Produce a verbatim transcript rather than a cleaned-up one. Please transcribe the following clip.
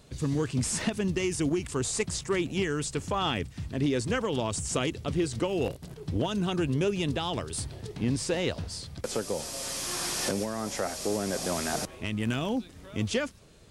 From working seven days a week for six straight years to five, and he has never lost sight of his goal, one hundred million dollars in sales. That's our goal, and we're on track. We'll end up doing that. And you know, in Jeff